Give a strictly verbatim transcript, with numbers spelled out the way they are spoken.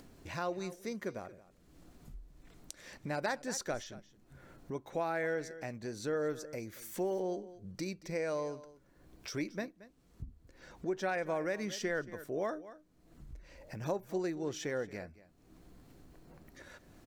how we think about it. Now, that discussion requires and deserves a full, detailed treatment, which I have already shared before, and hopefully will share again.